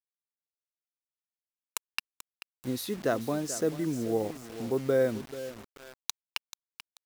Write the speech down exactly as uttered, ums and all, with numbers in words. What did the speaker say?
Nsu da bɔnsa bi mu wɔ mbobaa mu.